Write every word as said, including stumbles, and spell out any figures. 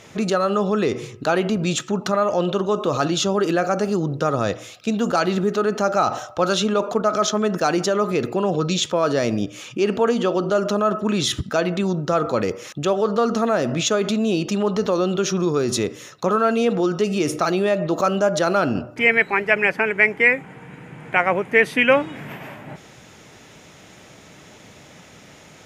জানানো হলে গাড়িটি বীজপুর থানার অন্তর্গত হালিশহর এলাকা থেকে উদ্ধার হয়, কিন্তু গাড়ির ভেতরে থাকা পঁচাশি লক্ষ টাকা সমেত গাড়ি চালকের কোনো হদিশ পাওয়া যায়নি। এরপরেই জগদ্দল থানার পুলিশ গাড়িটি উদ্ধার করে। জগদ্দল থানায় বিষয়টি নিয়ে ইতিমধ্যে তদন্ত শুরু হয়েছে। ঘটনা নিয়ে বলতে গিয়ে স্থানীয় এক দোকানদার জানান, এটিএমে পাঞ্জাব ন্যাশনাল ব্যাংকে টাকা ভরতে এসেছিল,